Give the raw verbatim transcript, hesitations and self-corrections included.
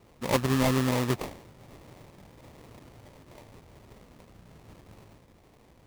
Adrenalin aldık.